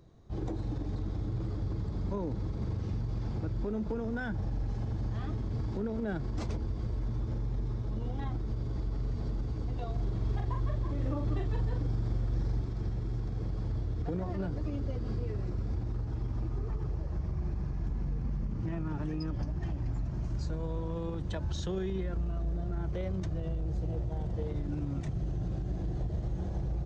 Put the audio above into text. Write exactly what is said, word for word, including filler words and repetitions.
Oh, ba't punong-puno na? Ha? Puno na. Puno na. Hello. Hello. Puno na. Yan mga kalingap. So, chop suey ang nauna natin. Then, sunod natin